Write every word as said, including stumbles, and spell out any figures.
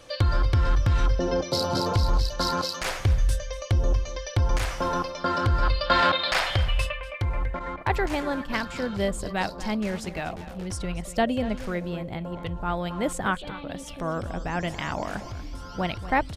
Roger Hanlon captured this about ten years ago. He was doing a study in the Caribbean and he'd been following this octopus for about an hour. When it crept